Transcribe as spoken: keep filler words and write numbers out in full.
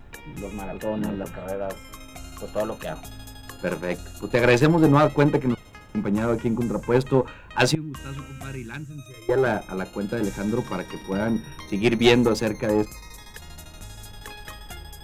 los maratones, las carreras, pues todo lo que hago. Perfecto. Pues te agradecemos de nueva cuenta que nos has acompañado aquí en Contrapuesto. Ha sido un gustazo, compadre, y láncense ahí a la, a la cuenta de Alejandro para que puedan seguir viendo acerca de esto.